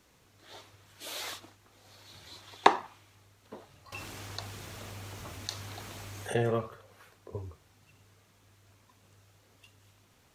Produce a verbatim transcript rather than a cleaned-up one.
ايه رايك؟